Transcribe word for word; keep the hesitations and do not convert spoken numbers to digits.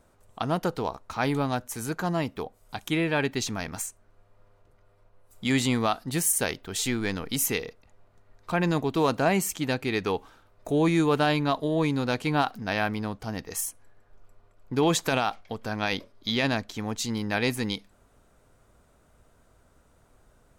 あなたとは会話が続かないと呆れられてしまいます。友人はじゅっさい年上の異性。彼のことは大好きだけれど、こういう話題が多いのだけが悩みの種です。どうしたらお互い嫌な気持ちになれずに